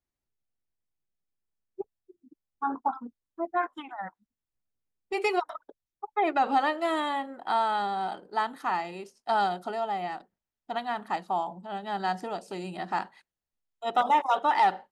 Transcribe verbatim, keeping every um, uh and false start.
บางคนไม่น่าจริงอ่ะที่จริงเราใช่แบบพนักงานเอ่อร้านขายเอ่อเขาเรียกว่าอะไรอ่ะพนักงานขายของพนักงานร้านสะดวกซื้ออย่างเงี้ยค่ะเออตอนแรกเราก็แอบ